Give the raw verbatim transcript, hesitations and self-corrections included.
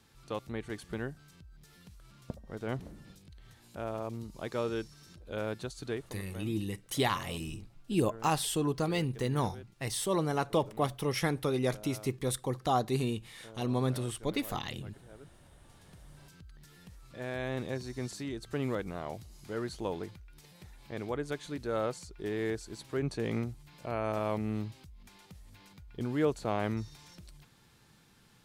dot matrix printer right there. Um, I got it uh, just today. Lil T I. Io assolutamente no, è solo nella top quattrocento degli artisti più ascoltati al momento su Spotify. And as you can see, it's printing right now, very slowly. And what it actually does is it's printing um, in real time